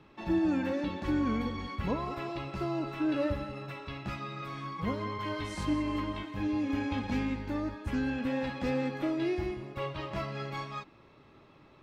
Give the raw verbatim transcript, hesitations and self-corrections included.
くれくれもっとくれ私のいい人連れてこい